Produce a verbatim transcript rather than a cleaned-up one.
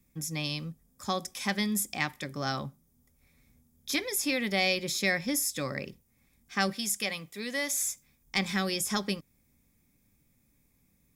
name called Kevin's Afterglow. Jim is here today to share his story, how he's getting through this, and how he's helping